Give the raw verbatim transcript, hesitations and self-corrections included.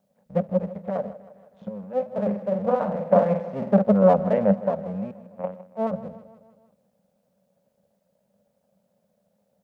da purificare. Sulle reservare care există până la vremea stabilită.